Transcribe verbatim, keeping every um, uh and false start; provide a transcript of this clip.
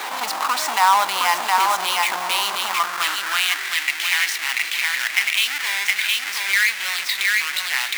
His personality and his nature made him a flamboyant, charismatic character, and Engels is very willing to defer to that.